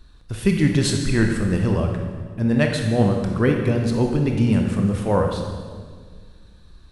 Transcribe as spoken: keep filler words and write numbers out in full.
The figure disappeared from the hillock, and the next moment the great guns opened again from the forest.